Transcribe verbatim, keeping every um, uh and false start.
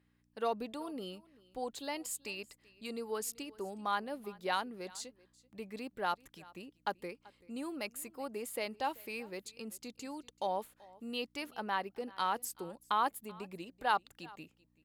Robideau ਨੇ Portland state university ਤੋਂ ਮਾਨਵ ਵਿਗਿਆਨ ਵਿੱਚ ਡਿਗਰੀ ਪ੍ਰਾਪਤ ਕੀਤੀ ਅਤੇ ਨਿਊ ਮੈਕਸੀਕੋ ਦੇ ਸੈਂਟਾ ਫੇ ਵਿੱਚ institute of native American arts ਤੋਂ ਆਰਟਸ ਦੀ ਡਿਗਰੀ ਪ੍ਰਾਪਤ ਕੀਤੀ।